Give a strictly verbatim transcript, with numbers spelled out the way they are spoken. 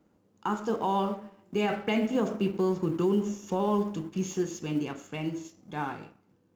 After all, there are plenty of people who don't fall to pieces when their friends die.